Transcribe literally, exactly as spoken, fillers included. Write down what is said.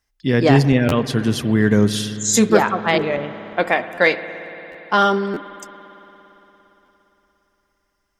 Yeah, yeah. Disney adults are just weirdos. Super yeah, I agree. Okay, great. Um,